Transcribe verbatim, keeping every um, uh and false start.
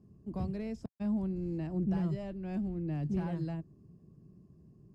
un congreso, no es un, un taller, mira, no es una charla. Mira.